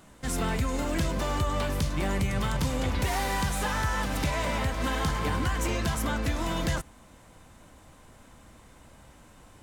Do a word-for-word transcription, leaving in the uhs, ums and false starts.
Свою любовь я не могу безответно, я на тебя смотрю.